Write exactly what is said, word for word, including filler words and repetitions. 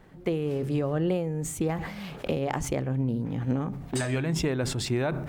de violencia eh, hacia los niños, ¿no? La violencia de la sociedad